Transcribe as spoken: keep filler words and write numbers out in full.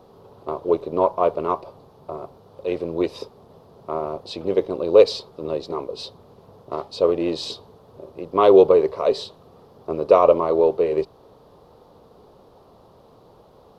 uh, we could not open up uh, even with uh, significantly less than these numbers. Uh, so it is, it may well be the case, and the data may well bear this.